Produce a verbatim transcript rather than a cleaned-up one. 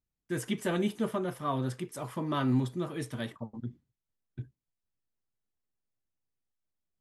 Das gibt es aber nicht nur von der Frau, das gibt es auch vom Mann. Musst du nach Österreich kommen.